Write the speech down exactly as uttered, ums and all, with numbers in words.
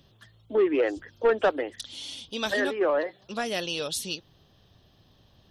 Muy bien, cuéntame. Imagino, vaya lío, ¿eh? Vaya lío, sí.